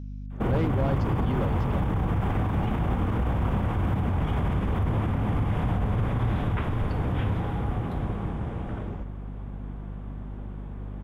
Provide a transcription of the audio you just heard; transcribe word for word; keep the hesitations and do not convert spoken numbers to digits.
Lay right at U eight again.